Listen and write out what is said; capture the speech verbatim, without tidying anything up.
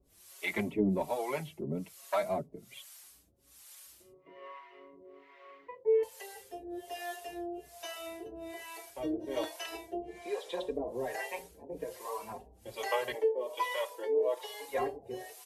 He can tune the whole instrument by octaves. It feels just about right. I think I think that's low enough. It's a binding felt just after it looks. Yeah, I can feel it.